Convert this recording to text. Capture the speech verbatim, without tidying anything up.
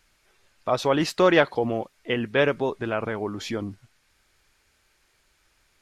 Pasó a la historia como "el verbo de la revolución".